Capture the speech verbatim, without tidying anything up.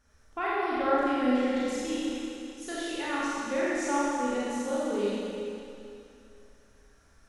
Finally Dorothy ventured to speak, so she asked very softly and slowly,